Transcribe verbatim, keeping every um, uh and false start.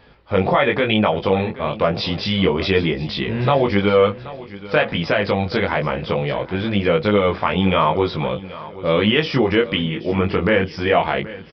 很快的跟你脑中呃短期记忆有一些连接。嗯、那我觉得在比赛中这个还蛮重要，就是你的这个反应啊或者什么，呃，也许我觉得比我们准备的资料还